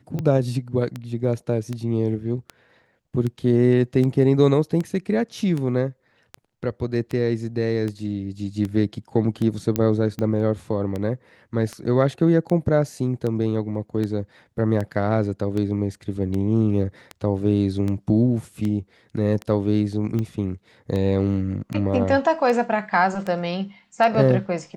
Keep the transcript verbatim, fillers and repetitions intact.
dificuldade de, gua- de gastar esse dinheiro, viu? Porque tem, querendo ou não, você tem que ser criativo, né? Pra poder ter as ideias de, de, de ver que, como que você vai usar isso da melhor forma, né? Mas eu acho que eu ia comprar sim também alguma coisa pra minha casa, talvez uma escrivaninha, talvez um puff, né? Talvez um, enfim, é um, Tem uma. tanta coisa para casa também. Sabe outra É, coisa que